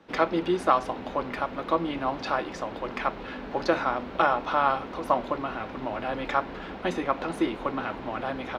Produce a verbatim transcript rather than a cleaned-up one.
ครับมีพี่สาวสองคนครับแล้วก็มีน้องชายอีกสองคนครับผมจะหาพาทั้งสองคนมาหาคุณหมอได้ไหมครับไม่สิครับทั้งสี่คนมาหาคุณหมอได้ไหมครับ